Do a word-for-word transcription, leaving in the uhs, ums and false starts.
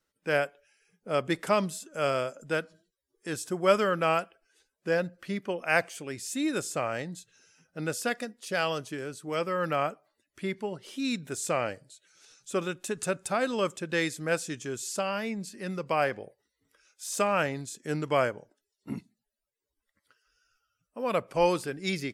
that uh, becomes, uh, that is to whether or not then people actually see the signs. And the second challenge is whether or not people heed the signs. So the t- t- title of today's message is Signs in the Bible. Signs in the Bible. I want to pose an easy